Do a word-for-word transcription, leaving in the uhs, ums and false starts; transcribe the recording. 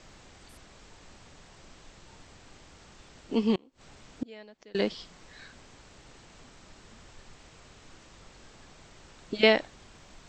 Mhm. Ja, natürlich. Ja.